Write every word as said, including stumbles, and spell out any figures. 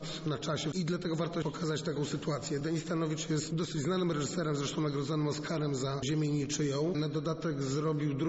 na czasie i dlatego warto pokazać taką sytuację. Denis Stanowicz jest dosyć znanym reżyserem, zresztą nagrodzonym Oscarem za Ziemię niczyją. Na dodatek zrobił drugą